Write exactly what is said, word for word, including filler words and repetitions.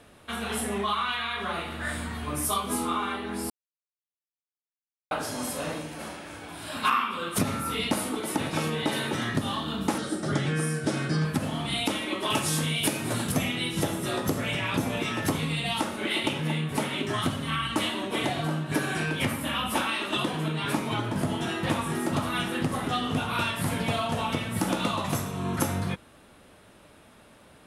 This is the line I write when sometimes I just want to say I'm addicted to attention and all the first breaks performing and you're watching, and it's just so great. I wouldn't give it up for anything, for anyone. I never will. Yes, I'll die alone, but now you are performing a thousand times in front of a live studio audience. So